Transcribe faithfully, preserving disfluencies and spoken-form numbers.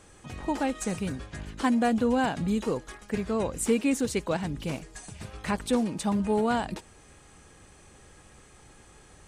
포괄적인 한반도와 미국 그리고 세계 소식과 함께 각종 정보와